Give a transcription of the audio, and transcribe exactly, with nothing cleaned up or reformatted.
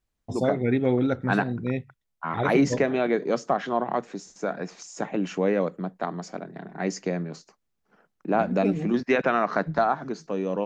اسعار لوكا. غريبه، ويقول لك انا مثلا ايه. عارف انت. عايز كام يا يا اسطى عشان اروح اقعد في السا... في الساحل شويه واتمتع مثلا؟ يعني عايز كام يا اسطى؟ لا ده ممكن. الفلوس ديت انا لو خدتها احجز طيران